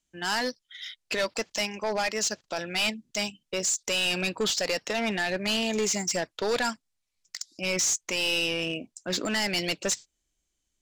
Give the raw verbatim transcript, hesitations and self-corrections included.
Creo que tengo varias actualmente. Este, me gustaría terminar mi licenciatura. Este, es una de mis metas